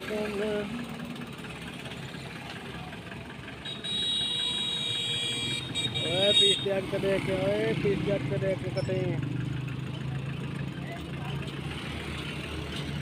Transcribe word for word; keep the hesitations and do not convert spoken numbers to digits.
And uh, ओए piece त्याग के देख, ओए पीस त्याग के देख कटे